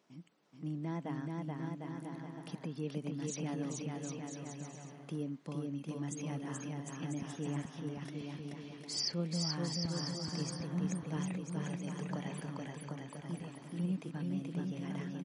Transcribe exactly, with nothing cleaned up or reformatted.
ni nada, nada, nada que te lleve demasiado tiempo ni demasiada energía. Solo haz desde un lugar de tu corazón y definitivamente llegará.